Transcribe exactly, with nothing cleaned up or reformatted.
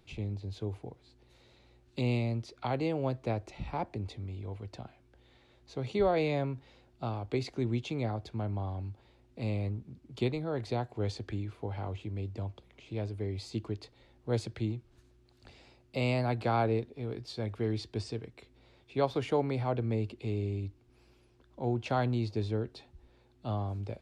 and so forth. And I didn't want that to happen to me over time. So here I am uh, basically reaching out to my mom and getting her exact recipe for how she made dumplings. She has a very secret recipe, and I got it. It's like very specific. She also showed me how to make a old Chinese dessert um, that